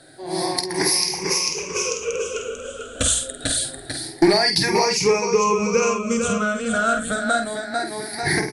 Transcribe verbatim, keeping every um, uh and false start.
اونایی که باش فردا بودم میتونن این حرف منو منو